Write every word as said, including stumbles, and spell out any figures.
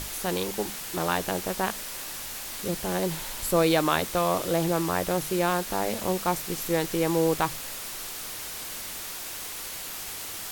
niin kun mä laitan tätä jotain soijamaitoa lehmänmaidon sijaan tai on kasvissyöntiä ja muuta.